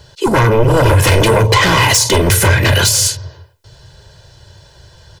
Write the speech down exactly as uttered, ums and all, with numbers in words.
You are more than your past, Infernus.